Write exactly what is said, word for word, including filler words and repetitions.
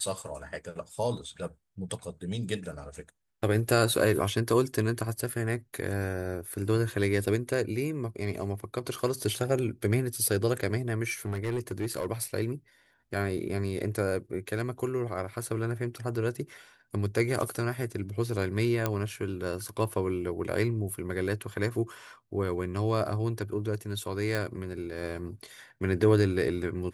صخرة ولا حاجة، لا خالص، ده متقدمين جدا على فكرة. طب انت سؤال، عشان انت قلت ان انت هتسافر هناك آه، في الدول الخليجية، طب انت ليه ما يعني او ما فكرتش خالص تشتغل بمهنة الصيدلة كمهنة مش في مجال التدريس او البحث العلمي؟ يعني يعني انت كلامك كله على حسب اللي انا فهمته لحد دلوقتي متجه اكتر ناحية البحوث العلمية ونشر الثقافة وال- والعلم وفي المجلات وخلافه. و- وان هو اهو انت بتقول دلوقتي ان السعودية من ال من الدول اللي اللي